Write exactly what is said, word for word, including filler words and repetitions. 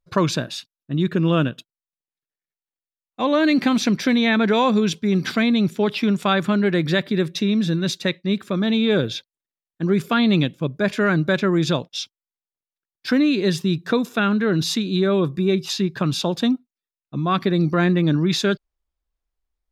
process, and you can learn it. Our learning comes from Trini Amador, who's been training Fortune five hundred executive teams in this technique for many years and refining it for better and better results. Trini is the co-founder and C E O of B H C Consulting, a marketing, branding, and research